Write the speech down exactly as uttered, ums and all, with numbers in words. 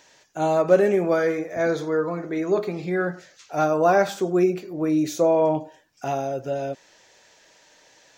Uh, but anyway, as we're going to be looking here, uh, last week we saw uh, the